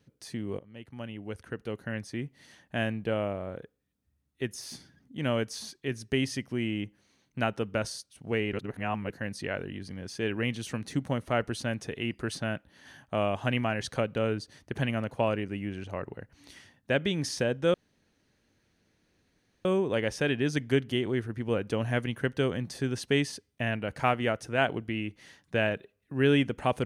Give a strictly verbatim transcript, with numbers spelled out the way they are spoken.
to make money with cryptocurrency. And uh, it's, you know, it's it's basically not the best way to bring out my currency either using this. It ranges from two point five percent to eight percent. Uh, Honey Miner's Cut does, depending on the quality of the user's hardware. That being said, though, like I said, it is a good gateway for people that don't have any crypto into the space. And a caveat to that would be that really the profit